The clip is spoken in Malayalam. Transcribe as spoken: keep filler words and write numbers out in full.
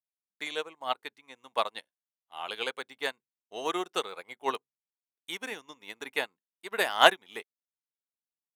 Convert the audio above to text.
ടി ലെവൽ മാർക്കറ്റിംഗ് എന്നും പറഞ്ഞ് ആളുകളെ പറ്റിക്കാൻ ഓരോരുത്തർ ഇറങ്ങിക്കോളും. ഇവരെ ഒന്നും നിയന്ത്രിക്കാൻ ഇവിടെ ആരുമില്ലേ?